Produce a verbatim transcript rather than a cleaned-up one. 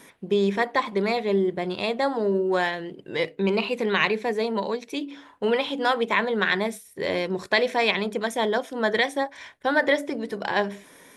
بيفتح دماغ البني آدم، ومن ناحية المعرفة زي ما قلتي، ومن ناحية ان هو بيتعامل مع ناس آه، مختلفة. يعني انت مثلا لو في مدرسة، فمدرستك بتبقى